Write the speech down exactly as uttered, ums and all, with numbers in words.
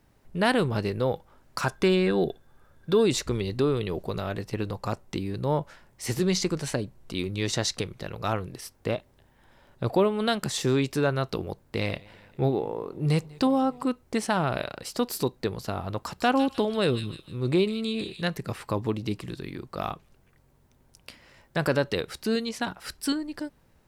なるまでの過程をどういう仕組みでどういうふうに行われているのかっていうのを説明してくださいっていう入社試験みたいなのがあるんですって。これもなんか秀逸だなと思って、もうネットワークってさ、一つとってもさ、あの語ろうと思えば無限になんていうか深掘りできるというか、なんかだって普通にさ、普通にか